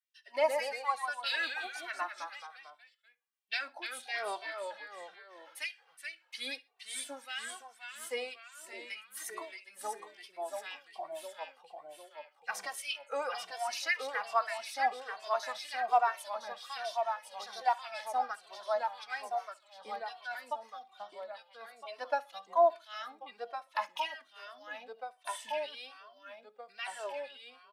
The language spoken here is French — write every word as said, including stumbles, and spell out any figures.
N'est-ce pas ça? D'un coup, ça marche. D'un coup, tu fais heureux. Tu sais, puis souvent, c'est les discours des autres qui vont faire qu'on ne fera pas. Parce que c'est eux, on cherche l'approbation, on cherche l'approbation, on cherche l'approbation de notre conjoint. Ils ne peuvent pas comprendre. Ils ne peuvent pas comprendre à quel point tu es malheureux